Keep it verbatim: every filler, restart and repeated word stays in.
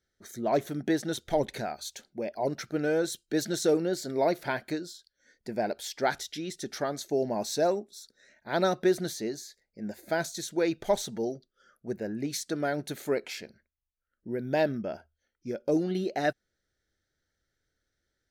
Life and Business Podcast, where entrepreneurs, business owners and life hackers develop strategies to transform ourselves and our businesses in the fastest way possible with the least amount of friction. Remember, you're only ever